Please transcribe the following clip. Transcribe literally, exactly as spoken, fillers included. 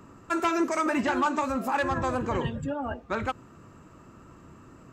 One thousand करो मेरी जान, वन थाउजेंड सारे वन थाउजेंड करो। वेलकम।